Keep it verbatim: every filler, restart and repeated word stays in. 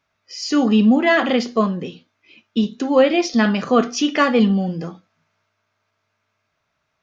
Sugimura responde: "Y tú eres la mejor chica del mundo".